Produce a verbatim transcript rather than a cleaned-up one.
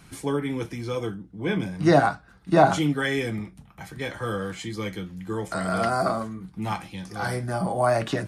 flirting with these other women. Yeah, yeah. Jean Grey and I forget her. She's like a girlfriend. Um, of not him. Like, I know why I can't